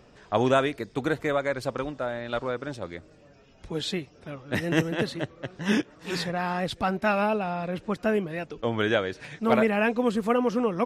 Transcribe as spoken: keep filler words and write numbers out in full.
Abu Dhabi, ¿tú crees que va a caer esa pregunta en la rueda de prensa o qué? Pues sí, claro, evidentemente sí. Y será espantada la respuesta de inmediato. Hombre, ya ves. Nos Para... mirarán como si fuéramos unos locos.